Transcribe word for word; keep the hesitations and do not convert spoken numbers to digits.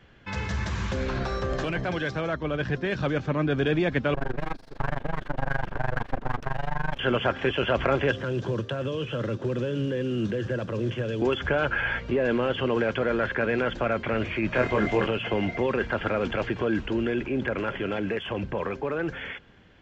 Conectamos ya esta hora con la D G T. Javier Fernández de Heredia, ¿qué tal? Los accesos a Francia están cortados, recuerden, en, desde la provincia de Huesca, y además son obligatorias las cadenas para transitar por el puerto de Somport. Está cerrado el tráfico el túnel internacional de Somport. Recuerden